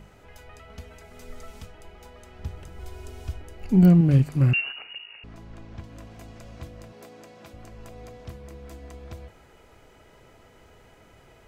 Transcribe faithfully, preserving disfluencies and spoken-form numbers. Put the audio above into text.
Then make my